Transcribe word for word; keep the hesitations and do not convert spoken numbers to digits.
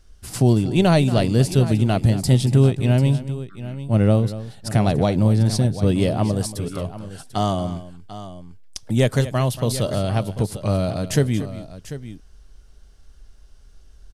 fully, you know how you like listen to it, but you're not paying attention to it. You know what I mean? One of those. It's kind of like white noise in a sense, but yeah, I'm gonna listen to it though. Um, um, yeah, Chris Brown was supposed to uh, have a, uh, a tribute.